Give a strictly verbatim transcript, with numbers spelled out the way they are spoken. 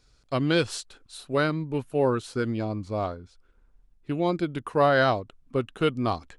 A mist swam before Semyon's eyes. He wanted to cry out, but could not.